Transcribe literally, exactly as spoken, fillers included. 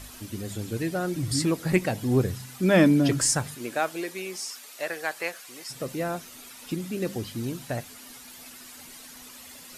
εκείνες οντότητες ήταν mm-hmm. ψιλοκαρικατούρες. Ναι, ναι. Και ξαφνικά βλέπεις έργα τέχνης τα οποία εκείνη την εποχή τα